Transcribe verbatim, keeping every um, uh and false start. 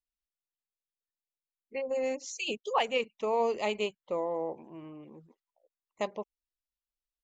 Eh, sì, tu hai detto, hai detto, mm, tempo